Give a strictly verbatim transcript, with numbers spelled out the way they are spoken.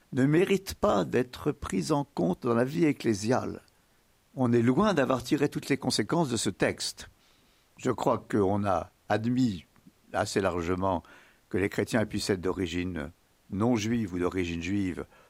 ne mérite pas d'être prise en compte dans la vie ecclésiale. On est loin d'avoir tiré toutes les conséquences de ce texte. Je crois qu'on a admis assez largement que les chrétiens puissent être d'origine non juive ou d'origine juive